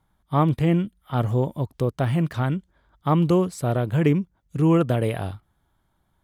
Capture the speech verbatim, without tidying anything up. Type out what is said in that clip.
ᱟᱢ ᱴᱷᱮᱱ ᱟᱨᱦᱚᱸ ᱚᱠᱛᱚ ᱛᱟᱦᱮᱱ ᱠᱷᱟᱱ, ᱟᱢ ᱫᱚ ᱥᱟᱨᱟ ᱜᱷᱩᱲᱤᱢ ᱨᱩᱣᱟᱹᱲ ᱫᱟᱲᱮᱭᱟᱜᱼᱟ ᱾